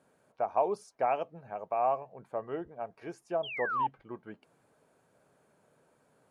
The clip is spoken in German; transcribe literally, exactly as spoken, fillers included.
Der Haus, Garten, Herbar und Vermögen an Christian Gottlieb Ludwig.